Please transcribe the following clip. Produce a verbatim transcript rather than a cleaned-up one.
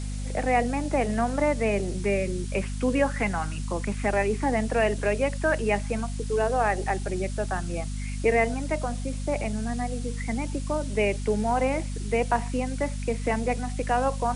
realmente el nombre del, del estudio genómico que se realiza dentro del proyecto, y así hemos titulado al, al proyecto también. Y realmente consiste en un análisis genético de tumores de pacientes que se han diagnosticado con